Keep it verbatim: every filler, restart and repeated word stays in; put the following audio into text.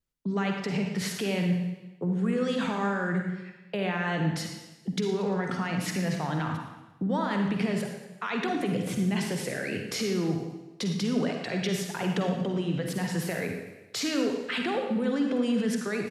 like to hit the skin really hard and do it where my client's skin is falling off. One, because I don't think it's necessary to to do it. I just, I don't believe it's necessary. Two, I don't really believe it's great